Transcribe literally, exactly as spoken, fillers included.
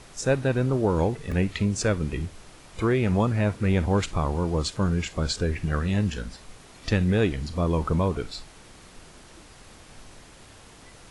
said that in the world, in eighteen seventy, three and one half million horsepower was furnished by stationary engines, ten millions by locomotives.